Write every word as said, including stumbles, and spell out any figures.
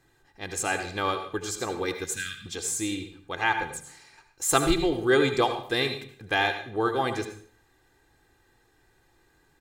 and decided, you know what, we're just going to wait this out and just see what happens. Some people really don't think that we're going to